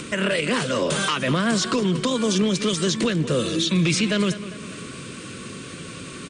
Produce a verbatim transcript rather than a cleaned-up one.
regalo. Además, con todos nuestros descuentos. Visita nuestro...